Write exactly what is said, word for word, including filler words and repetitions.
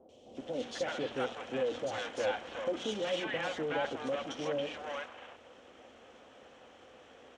We kind of check this really fast. So hopefully you have your back rolled up as much as you want.